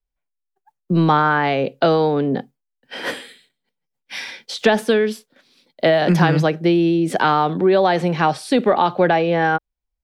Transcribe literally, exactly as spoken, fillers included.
my own stressors, uh, mm-hmm. times like these, um, realizing how super awkward I am.